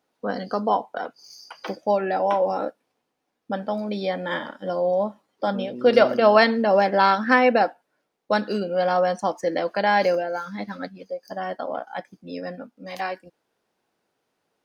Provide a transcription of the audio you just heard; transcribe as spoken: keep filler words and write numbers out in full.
แหวนก็บอกแบบทุกคนแล้วว่ามันต้องเรียนอ่ะแล้วตอนนี้คือเดี๋ยวเดี๋ยวแว่นเดี๋ยวแว่นล้างให้แบบวันอื่นเวลาแว่นสอบเสร็จแล้วก็ได้เดี๋ยวแว่นล้างให้ทั้งอาทิตย์เลยก็ได้แต่ว่าอาทิตย์นี้แว่นไม่ได้จริง